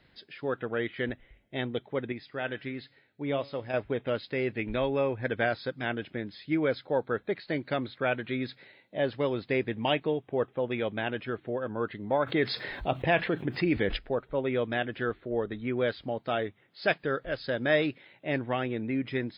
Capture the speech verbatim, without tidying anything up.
short duration and liquidity strategies. We also have with us Dave Vignolo, head of Asset Management's U S Corporate Fixed Income Strategies, as well as David Michael, Portfolio Manager for Emerging Markets, uh, Patrick Matevich, Portfolio Manager for the U S Multi-Sector S M A, and Ryan Nugent,